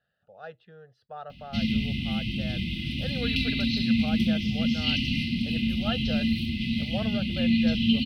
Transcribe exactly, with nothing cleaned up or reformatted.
iTunes, Spotify, Google Podcasts, anywhere you pretty much get your podcasts and whatnot. And if you like us and want to recommend us to a